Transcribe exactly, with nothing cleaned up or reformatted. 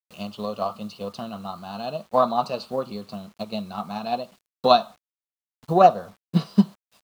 Angelo Dawkins heel turn, I'm not mad at it. Or a Montez Ford heel turn, again, not mad at it. But whoever,